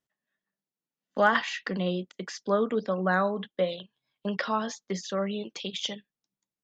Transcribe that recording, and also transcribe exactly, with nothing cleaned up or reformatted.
Flash grenades explode with a loud bang and cause disorientation.